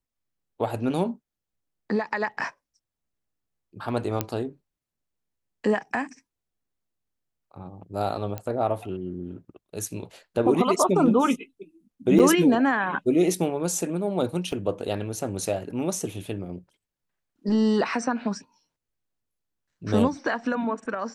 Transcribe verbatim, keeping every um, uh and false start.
واحد منهم. لا لا محمد إمام طيب. لا. آه لا أنا محتاج أعرف الاسم. طب طب قولي لي خلاص، اسم اصلا ممثل. دوري قولي لي دوري ان اسم انا. قولي لي اسم ممثل منهم ما يكونش البطل، يعني مثلا مساعد ممثل في الفيلم عموما. ل- حسن حسني في ماشي. نص افلام مصر اصلا.